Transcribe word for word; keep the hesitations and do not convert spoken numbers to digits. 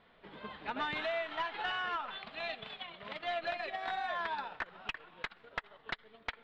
Come on, Elaine, last round.